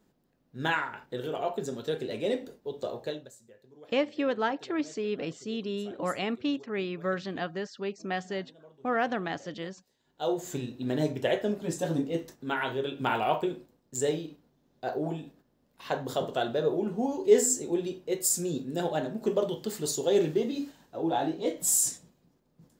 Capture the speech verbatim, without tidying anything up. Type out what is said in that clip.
مع الغير عاقل زي ما قلت لك الأجانب قطة أو كلب بس بيعتبروه. If you would like to receive a C D or M P three version of this week's message or other messages, أو في المناهج بتاعتنا ممكن نستخدم it مع غير مع العاقل، زي أقول حد بخبط على الباب أقول who is، يقول لي it's me، إنه أنا. ممكن برضو الطفل الصغير البيبي أقول عليه it's